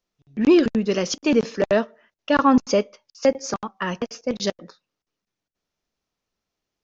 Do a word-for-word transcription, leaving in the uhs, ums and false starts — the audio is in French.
huit rue de la Cité des Fleurs, quarante-sept, sept cents à Casteljaloux